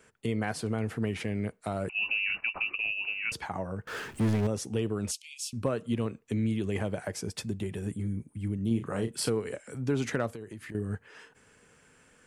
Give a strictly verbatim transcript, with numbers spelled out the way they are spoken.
a massive amount of information, uh, power, using less labor and space, but you don't immediately have access to the data that you, you would need, right? So there's a trade-off there if you're